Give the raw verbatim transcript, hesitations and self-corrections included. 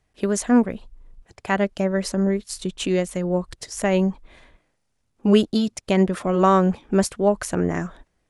He was hungry, but Karak gave her some roots to chew as they walked, saying, "We eat Gendu for long, must walk some now."